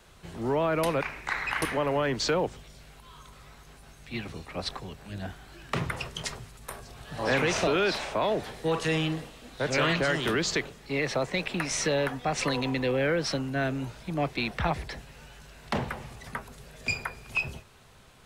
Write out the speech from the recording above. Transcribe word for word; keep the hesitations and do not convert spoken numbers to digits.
Right on it. Put one away himself. Beautiful cross-court winner. Oh, and a third fault. fourteen. That's uncharacteristic. Yes, I think he's uh, bustling him into errors, and um, he might be puffed.